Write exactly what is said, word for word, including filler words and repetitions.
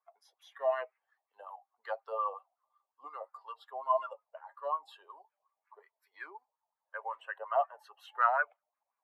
and subscribe. You know, got the lunar eclipse going on in the background too. Great view. Everyone check them out and subscribe.